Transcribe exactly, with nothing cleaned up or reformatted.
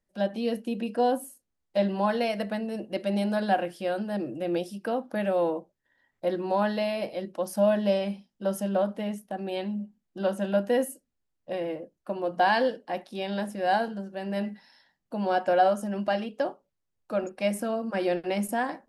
Platillos típicos, el mole, depende, dependiendo de la región de, de México, pero el mole, el pozole, los elotes también. Los elotes, eh, como tal, aquí en la ciudad los venden como atorados en un palito, con queso, mayonesa